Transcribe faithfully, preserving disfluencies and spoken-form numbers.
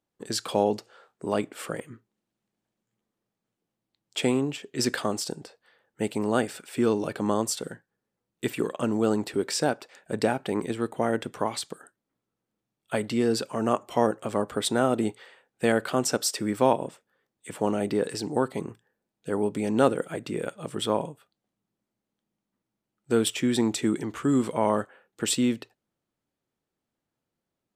is called light frame. Change is a constant, making life feel like a monster. If you're unwilling to accept, adapting is required to prosper. Ideas are not part of our personality, they are concepts to evolve. If one idea isn't working, there will be another idea of resolve. Those choosing to improve are perceived